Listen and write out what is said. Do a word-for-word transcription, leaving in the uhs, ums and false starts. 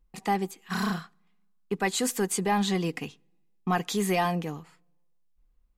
Ставить «р» и почувствовать себя Анжеликой, маркизой ангелов.